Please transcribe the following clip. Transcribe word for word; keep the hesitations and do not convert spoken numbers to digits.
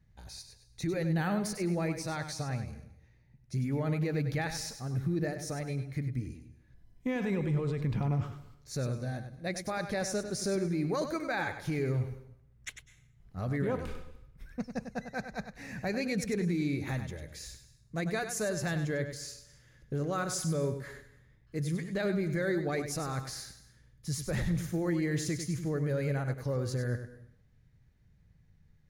to announce a White Sox signing. Do you want to give a guess on who that signing could be? Yeah, I think it'll be Jose Quintana. So that next podcast episode will be Welcome Back, Hugh. I'll be ready. Yep. I think it's going to be Hendricks. My gut says Hendricks. There's a lot of smoke. It's that would be very White Sox to spend four years, sixty-four million dollars on a closer.